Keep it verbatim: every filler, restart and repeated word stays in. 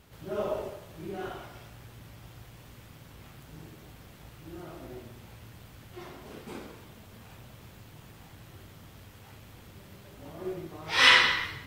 No, be not. Be not, man. Why are you